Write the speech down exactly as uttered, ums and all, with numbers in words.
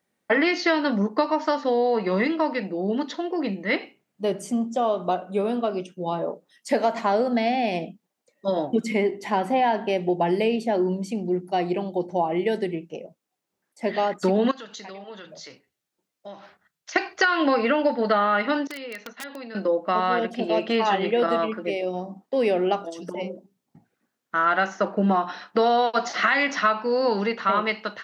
말레이시아는 물가가 싸서 여행 가기 너무 천국인데? 네, 진짜 마- 여행 가기 좋아요. 제가 다음에 어. 뭐 제, 자세하게 뭐 말레이시아 음식 물가 이런 거 더 알려드릴게요. 제가 지금 너무 좋지, 너무 좋지. 어, 책장 뭐 이런 거보다 현지에서 살고 있는 너가 맞아요. 이렇게 제가 얘기해 다 주니까 그게 알려드릴게요. 또 연락 어, 주세요. 너무 알았어, 고마워. 너 잘 자고 우리 네. 다음에 또